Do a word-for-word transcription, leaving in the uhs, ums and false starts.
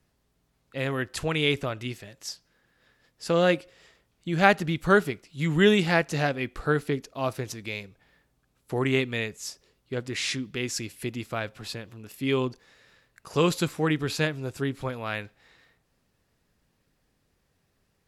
and we're twenty-eighth on defense. So, like, you had to be perfect. You really had to have a perfect offensive game. forty-eight minutes. You have to shoot basically fifty-five percent from the field, close to forty percent from the three-point line.